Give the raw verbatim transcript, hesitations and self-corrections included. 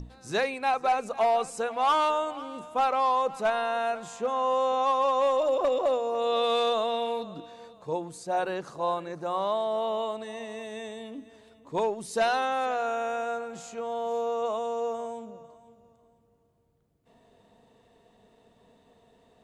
زینب از آسمان فراتر شد، کوثر خاندان کوثر شد.